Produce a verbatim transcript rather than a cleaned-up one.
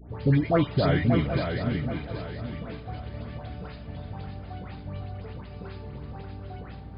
from the outside in.